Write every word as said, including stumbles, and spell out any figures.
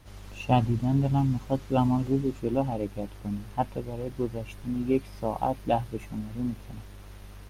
شدیداً دلم میخواد زمان رو به جلو حرکت کنه. حتی برای گذشتن یک ساعت لحظه شماری میکنم.